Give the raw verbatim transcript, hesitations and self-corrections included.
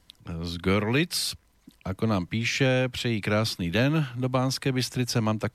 z Görlitz. Ako nám píše, přeji krásný den do Banské Bystrice, mám tak